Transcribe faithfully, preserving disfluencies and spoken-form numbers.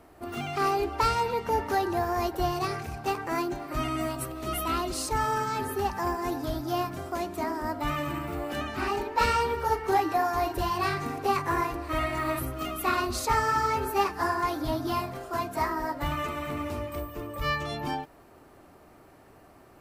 هر برگ و گل و درخت آن هست سرشار ز آیه خداوند. هر برگ و گل و درخت آن هست سرشار ز آیه خداوند.